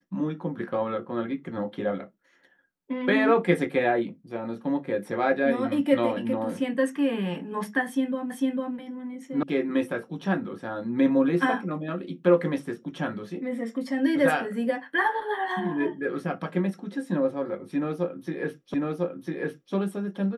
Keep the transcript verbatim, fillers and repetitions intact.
Muy complicado hablar con alguien que no quiere hablar, Ujú. pero que se quede ahí. O sea, no es como que se vaya y No, y que te no, y que tú no, sientas que no está siendo haciendo ameno en no, ese que me está escuchando. O sea, me molesta que ah, no me hable, y- pero que me esté escuchando, ¿sí? me está escuchando y O sea, después diga bla, bla, bla, sí, bla, de, bla, de- o sea, ¿para qué me escuchas si no vas a hablar? Si no, so- si es, si no, so- si es- solo estás echando